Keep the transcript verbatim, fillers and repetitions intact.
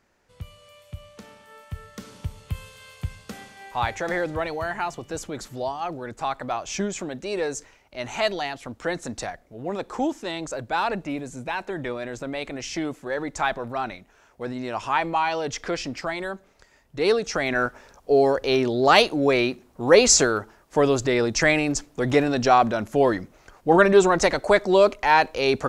Hi, Trevor here with Running Warehouse with this week's vlog. We're going to talk about shoes from Adidas and headlamps from Princeton Tech. Well, one of the cool things about Adidas is that they're doing is they're making a shoe for every type of running. Whether you need a high mileage cushion trainer, daily trainer, or a lightweight racer for those daily trainings, they're getting the job done for you. What we're going to do is we're going to take a quick look at a